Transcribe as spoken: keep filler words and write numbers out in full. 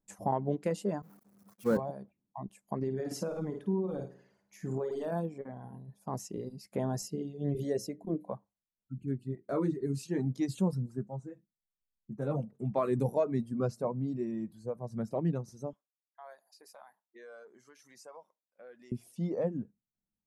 tu prends un bon cachet. Hein. Tu, ouais. vois, tu, prends, tu prends des belles sommes et tout, euh, tu voyages. Enfin, euh, c'est, c'est quand même assez, une vie assez cool, quoi. Ok, ok. Ah oui, et aussi, j'ai une question, ça me fait penser. Tout à l'heure, on, on parlait de Rome et du Master mille et tout ça. Enfin, c'est Master mille, hein, c'est ça? Ah ouais, c'est ça, ouais. Et euh, je, je voulais savoir, euh, les filles, elles,